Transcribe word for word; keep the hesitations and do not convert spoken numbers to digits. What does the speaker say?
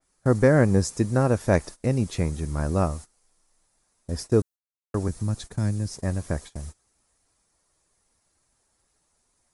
Her barrenness did not affect any change in my love. I still treated her with much kindness and affection.